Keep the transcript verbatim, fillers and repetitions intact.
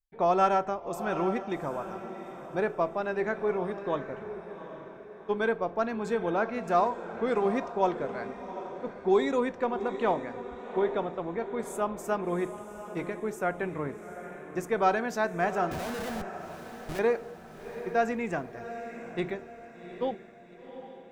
Call आ रहा था, उसमें रोहित लिखा हुआ था। मेरे पापा ने देखा कोई रोहित कॉल कर रहा है, तो मेरे पापा ने मुझे बोला कि जाओ कोई रोहित कॉल कर रहा है। तो कोई रोहित का मतलब क्या हो गया? कोई का मतलब हो गया कोई सम सम रोहित, ठीक है, कोई सर्टेन रोहित, जिसके बारे में शायद मैं जानता हूँ लेकिन मेरे पिताजी नहीं जानते हैं, ठीक है। तो